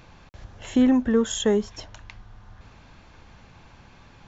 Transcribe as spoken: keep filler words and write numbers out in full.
фильм плюс шесть